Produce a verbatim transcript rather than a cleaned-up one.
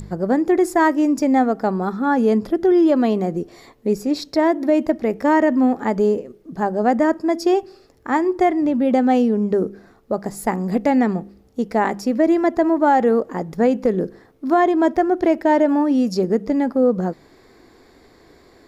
భగవంతుడు సాగించిన ఒక మహాయంత్రతుల్యమైనది. విశిష్టాద్వైత ప్రకారము అదే భగవదాత్మచే అంతర్నిబిడమై ఉండు ఒక సంఘటనము. ఇక చివరి మతము వారు అద్వైతులు. వారి మతము ప్రకారము ఈ జగత్తునకు భగ